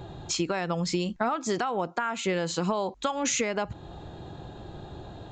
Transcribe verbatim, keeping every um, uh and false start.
奇怪的东西。然后直到我大学的时候，中学的